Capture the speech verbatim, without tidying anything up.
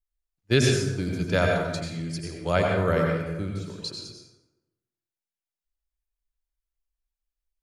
This includes adapting to use a wide variety of food sources.